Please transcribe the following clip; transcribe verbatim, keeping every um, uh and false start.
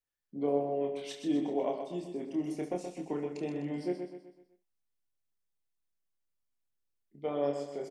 dans tout ce qui est gros artiste et tout. Je sais pas si tu connais Kanye Music. Ben,